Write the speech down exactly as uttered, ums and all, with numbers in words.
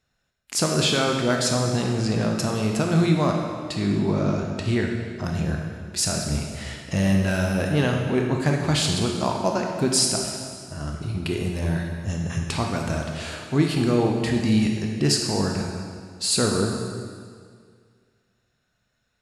some of the show, direct some of the things, you know, tell me, tell me who you want to, uh, to hear on here besides me. And, uh, you know, what, what kind of questions, what, all, all that good stuff. Um, you can get in there and, and talk about that. Or you can go to the Discord server